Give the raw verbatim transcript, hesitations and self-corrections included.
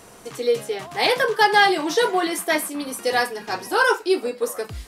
десятилетия. На этом канале уже более ста семидесяти разных обзоров и выпусков.